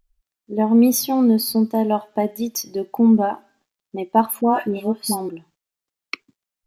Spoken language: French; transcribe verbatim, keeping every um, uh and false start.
Leurs missions ne sont alors pas dites de combat, mais parfois y ressemblent.